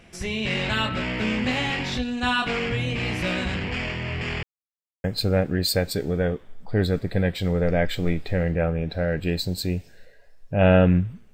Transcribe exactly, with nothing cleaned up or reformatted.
Right, so that resets it without, clears out the connection without actually tearing down the entire adjacency. Um,